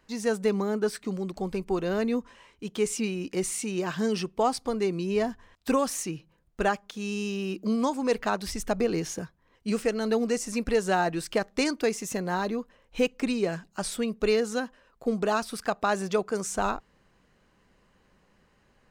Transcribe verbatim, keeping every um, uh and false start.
e as demandas que o mundo contemporâneo e que esse, esse arranjo pós-pandemia trouxe para que um novo mercado se estabeleça. E o Fernando é um desses empresários que, atento a esse cenário, recria a sua empresa com braços capazes de alcançar